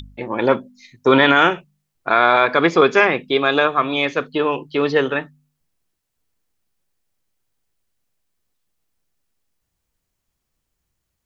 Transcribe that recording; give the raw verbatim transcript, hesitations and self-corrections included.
मतलब तूने ना आ, कभी सोचा है कि मतलब हम ये सब क्यों क्यों झेल रहे हैं?